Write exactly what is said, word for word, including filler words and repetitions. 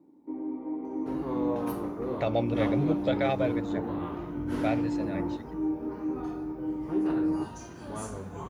Tamamdır aga, mutlaka haber vereceğim. Ben de seni aynı şekilde.